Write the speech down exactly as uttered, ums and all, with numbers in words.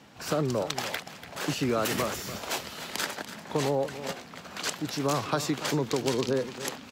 くさんの石があります。この一番端っこのところで